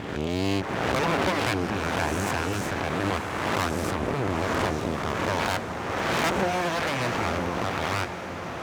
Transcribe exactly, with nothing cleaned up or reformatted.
เราต้องป้องกันอากาศทั้งสามารถสกัดได้หมดก่อนส่งเครื่องมือส่งต่อครับครับผมก็เป็นงานข่าวครับ